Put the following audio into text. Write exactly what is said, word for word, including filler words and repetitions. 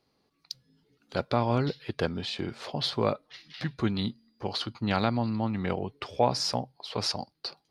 La parole est à Monsieur François Pupponi, pour soutenir l'amendement numéro trois cent soixante.